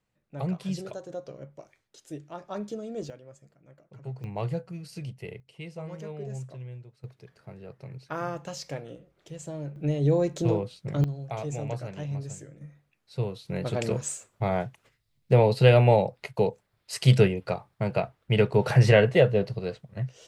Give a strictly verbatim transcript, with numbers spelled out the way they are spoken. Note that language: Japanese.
なんか始めたてだとやっぱきつい。あ暗記のイメージありませんか？なんか僕真逆すぎて、計算がもう本当にめんどくさくてって感じだったんですけど。ああ、確かに。計算ね、溶液の、ね、あの計算とか大変ですよね。そうですね、ちょっと。はい。でもそれがもう結構好きというか、なんか魅力を感じられてやってるってことですもんね。